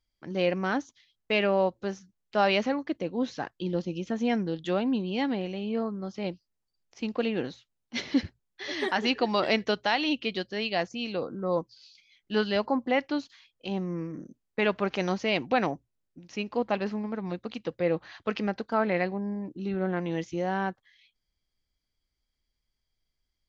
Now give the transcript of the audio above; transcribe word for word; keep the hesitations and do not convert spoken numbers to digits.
leer más, pero pues todavía es algo que te gusta y lo seguís haciendo. Yo en mi vida me he leído, no sé, cinco libros, así como en total y que yo te diga, sí, lo, lo, los leo completos, em, pero porque no sé, bueno, cinco tal vez un número muy poquito, pero porque me ha tocado leer algún libro en la universidad.